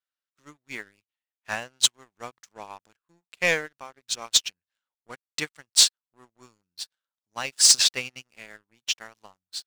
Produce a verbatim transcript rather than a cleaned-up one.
grew weary, hands were rubbed raw, but who cared about exhaustion? What difference were wounds? Life-sustaining air reached our lungs.